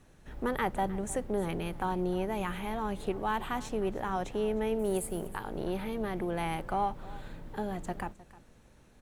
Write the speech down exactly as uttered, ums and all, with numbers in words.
มันอาจจะรู้สึกเหนื่อยในตอนนี้แต่อยากให้ลองคิดว่าถ้าชีวิตเราที่ไม่มีสิ่งเหล่านี้ให้มาดูแลก็เอออาจจะกลับ